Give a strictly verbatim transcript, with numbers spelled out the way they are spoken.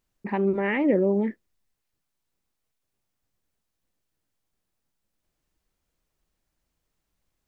Thanh Mái rồi luôn á.